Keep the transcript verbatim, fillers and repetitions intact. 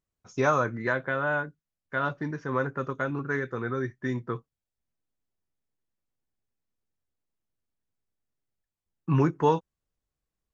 Demasiado, aquí ya cada, cada fin de semana está tocando un reggaetonero distinto. Muy poco.